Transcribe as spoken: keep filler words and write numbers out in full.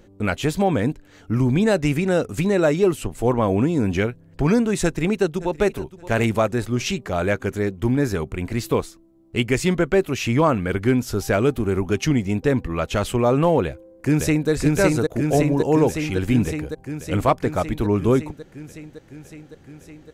În acest moment, lumina divină vine la el sub forma unui înger, punându-i să trimită după Petru, care îi va desluși calea către Dumnezeu prin Hristos. Îi găsim pe Petru și Ioan mergând să se alăture rugăciunii din templu la ceasul al nouălea, când se intersetează cu omul olog și îl vindecă. În Fapte, capitolul doi,